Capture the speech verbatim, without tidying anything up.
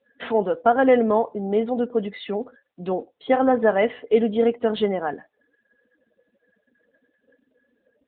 fonde parallèlement une maison de production dont Pierre Lazareff est le directeur général.